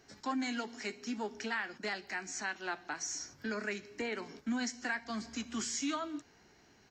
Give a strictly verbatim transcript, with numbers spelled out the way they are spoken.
con el objetivo claro de alcanzar la paz. Lo reitero, nuestra Constitución